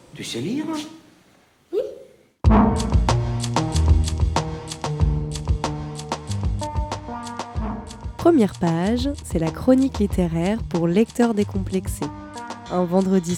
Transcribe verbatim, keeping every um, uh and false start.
De Céline? Oui. Première page, c'est la chronique littéraire pour lecteurs décomplexés. Un vendredi